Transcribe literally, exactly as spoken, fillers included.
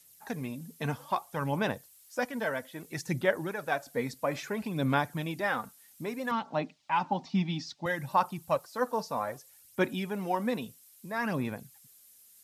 could mean in a hot thermal minute. Second direction is to get rid of that space by shrinking the Mac Mini down. Maybe not like Apple T V squared hockey puck circle size, but even more mini, nano even.